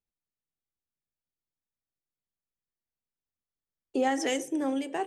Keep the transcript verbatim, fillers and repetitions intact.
E às vezes não liberar.